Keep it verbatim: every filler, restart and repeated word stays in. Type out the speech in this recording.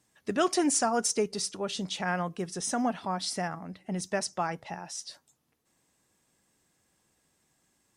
The built-in solid-state distortion channel gives a somewhat harsh sound and is best bypassed.